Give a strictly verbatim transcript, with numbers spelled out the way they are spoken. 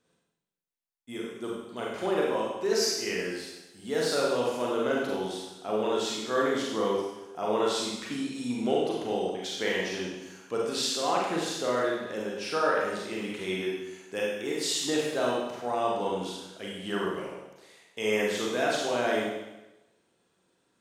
you know, the, my point about this is, yes, I love fundamentals. I want to see earnings growth. I want to see P E multiple expansion. But the stock has started, and the chart has indicated that it sniffed out problems a year ago. And so that's why